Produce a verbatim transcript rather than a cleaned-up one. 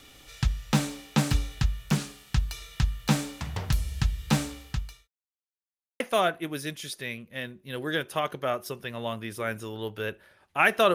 I thought it was interesting, and you know, we're going to talk about something along these lines a little bit. I thought